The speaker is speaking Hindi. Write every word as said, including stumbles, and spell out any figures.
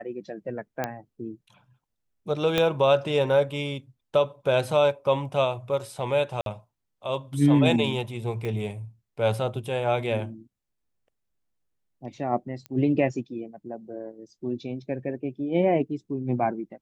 के चलते लगता है कि मतलब यार बात ये है ना कि तब पैसा कम था पर समय था। अब समय नहीं हम्म। है चीजों के लिए। पैसा तो चाहे आ गया है। हम्म। अच्छा, आपने स्कूलिंग कैसी की है? मतलब अ, स्कूल चेंज कर करके की है या एक ही स्कूल में बारहवीं तक?